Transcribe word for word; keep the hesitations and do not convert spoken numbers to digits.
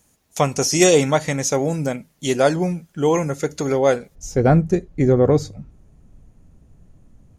Fantasía e imágenes abundan, y el álbum logra un efecto global, sedante y doloroso.